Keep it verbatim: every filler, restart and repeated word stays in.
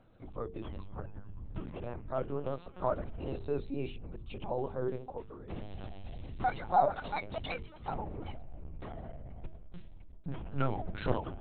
for business partner. And I'm proud to announce the product in association with Chitala Herd Incorporated. No, shut up.